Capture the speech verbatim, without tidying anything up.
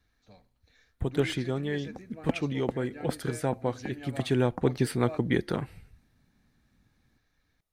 Podeszli do niej i poczuli obaj ostry zapach, jaki wydziela podniecona kobieta.